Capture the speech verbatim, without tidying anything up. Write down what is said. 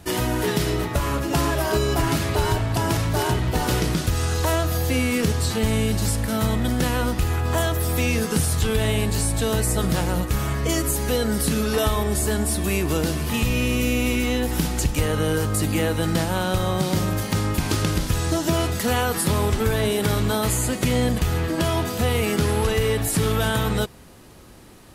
Strangest joy somehow. It's been too long since we were here, together, together now. The clouds won't rain on us again. No pain awaits around the